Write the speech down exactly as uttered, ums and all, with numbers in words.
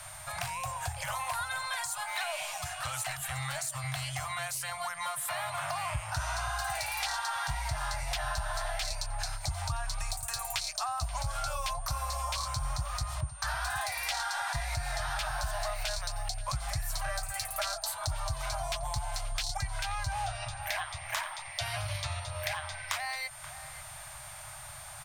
You don't wanna mess with me, cause if you mess with me, you're messing with my family. Ay, ay, ay, ay. Why think that we are all loco? Ay, ay, ay. But this family back to global. We blow up.